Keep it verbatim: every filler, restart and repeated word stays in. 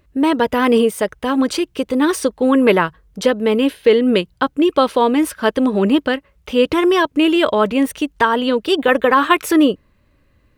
मैं बता नहीं सकता मुझे कितना सुकून मिला जब मैंने फिल्म में अपनी परफॉर्मेंस खत्म होने पर थिएटर में अपने लिए ऑडियंस की तालियों की गड़गड़ाहट सुनी।